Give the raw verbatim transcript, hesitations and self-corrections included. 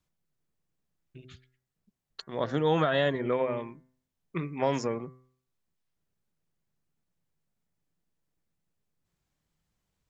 واقفين قمع يعني اللي هو منظر ده.